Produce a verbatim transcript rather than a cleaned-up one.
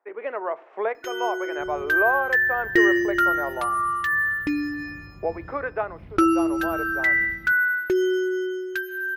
See, we're going to reflect a lot. We're going to have a lot of time to reflect on our lives. What we could have done or should have done or might have done.